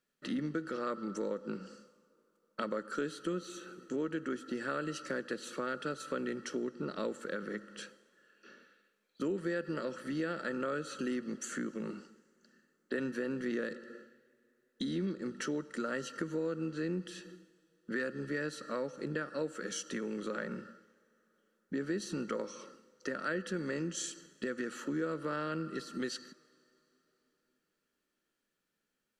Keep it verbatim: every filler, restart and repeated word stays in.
mit ihm begraben worden. Aber Christus wurde durch die Herrlichkeit des Vaters von den Toten auferweckt. So werden auch wir ein neues Leben führen. Denn wenn wir ihm im Tod gleich geworden sind, werden wir es auch in der Auferstehung sein. Wir wissen doch, der alte Mensch, der wir früher waren, ist miss